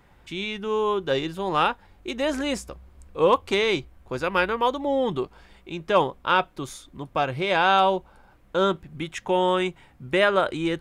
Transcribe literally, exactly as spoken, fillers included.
Daí eles vão lá e deslistam. Ok, coisa mais normal do mundo. Então, aptos no par real, Amp Bitcoin, Bela e